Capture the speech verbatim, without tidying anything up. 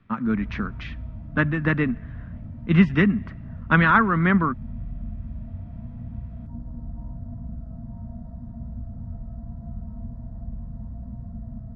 not go to church. That, that didn't, it just didn't. I mean, I remember